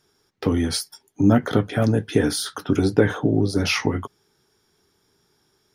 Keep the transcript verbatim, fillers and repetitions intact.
To jest nakrapiany pies, który zdechł zeszłego.